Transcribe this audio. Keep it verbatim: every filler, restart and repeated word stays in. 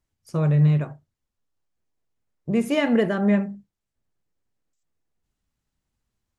sobre enero. Diciembre también.